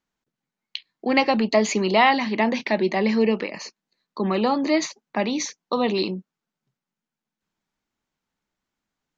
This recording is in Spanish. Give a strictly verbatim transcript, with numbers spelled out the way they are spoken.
Una capital similar a las grandes capitales europeas, como Londres, París o Berlín.